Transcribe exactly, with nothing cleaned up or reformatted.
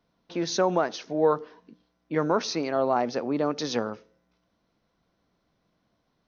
Thank you so much for your mercy in our lives that we don't deserve.